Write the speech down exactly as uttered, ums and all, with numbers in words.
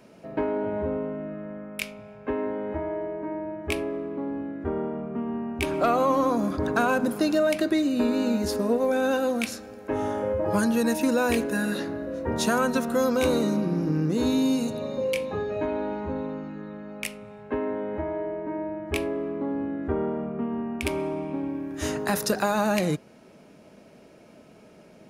Oh, I've been thinking like a beast for hours, wondering if you like the challenge of grooming me. After I